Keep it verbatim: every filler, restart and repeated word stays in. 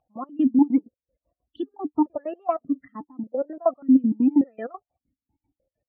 मैले बुझेँ किन तपाईले आफ्नो खाता बन्द गर्ने निर्णय